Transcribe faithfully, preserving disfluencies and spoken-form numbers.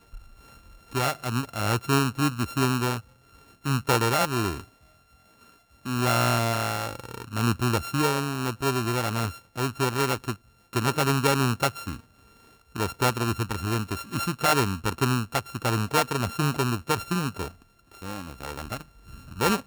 que ha, ha hecho un tweet diciendo intolerable, la manipulación no puede llegar a más. Ha dicho Herrera que, que no caben ya en un taxi los cuatro vicepresidentes. Y si caben, porque en un taxi caben cuatro más un conductor, cinco. ¿Cómo nos va a aguantar? Bueno,